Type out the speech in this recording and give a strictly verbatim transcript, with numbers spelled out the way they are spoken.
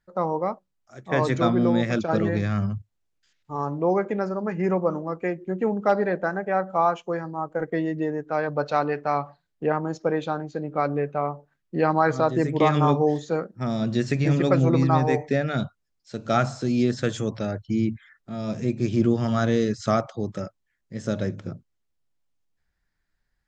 का होगा। अच्छे और अच्छे जो भी कामों में लोगों को हेल्प चाहिए, करोगे, हाँ। हाँ लोगों की नजरों में हीरो बनूंगा कि, क्योंकि उनका भी रहता है ना कि यार काश कोई हम आकर के ये दे देता या बचा लेता, या हमें इस परेशानी से निकाल लेता, या हमारे हाँ, साथ ये जैसे कि बुरा हम ना लोग, हो, उससे हाँ जैसे कि हम किसी लोग पर जुल्म मूवीज ना में हो। देखते हैं ना, स- काश ये सच होता कि अ, एक हीरो हमारे साथ होता, ऐसा टाइप का।